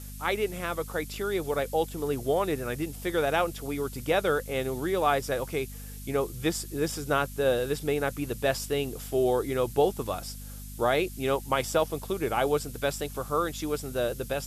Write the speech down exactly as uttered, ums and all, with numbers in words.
I didn't have a criteria of what I ultimately wanted, and I didn't figure that out until we were together and realized that, okay, you know, this this is not the this may not be the best thing for, you know, both of us, right? You know, myself included. I wasn't the best thing for her, and she wasn't the the best